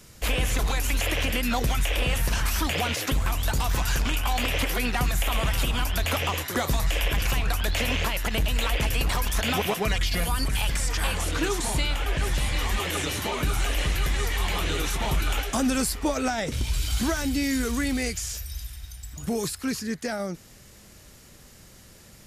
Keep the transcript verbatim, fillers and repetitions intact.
Here's your words, ain't sticking in no one's ears. Through one street out the other. Me all make it ring down the summer. I came out the gutter, brother. I climbed up the gym pipe and it ain't like I ain't helped enough. One extra. One extra. Exclusive. Under the spotlight. Under the spotlight. Under the spotlight. Brand new remix. Brought exclusively down.